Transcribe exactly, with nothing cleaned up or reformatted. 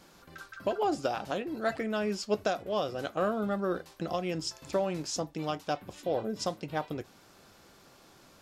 What was that? I didn't recognize what that was. I don't remember an audience throwing something like that before. Did something happen to...